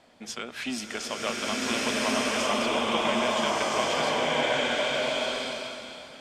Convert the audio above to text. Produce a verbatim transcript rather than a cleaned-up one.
fizică sau de altă natură, pot tocmai de aceea pentru acest